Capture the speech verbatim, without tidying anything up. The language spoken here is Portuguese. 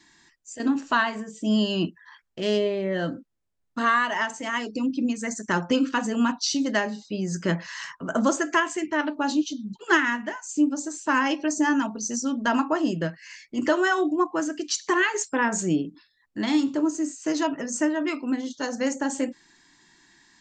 Você não faz assim, é, para assim, ah, eu tenho que me exercitar, eu tenho que fazer uma atividade física. Você está sentada com a gente do nada, assim, você sai e fala assim, ah, não, preciso dar uma corrida. Então é alguma coisa que te traz prazer, né? Então, assim, você já, você já viu como a gente às vezes está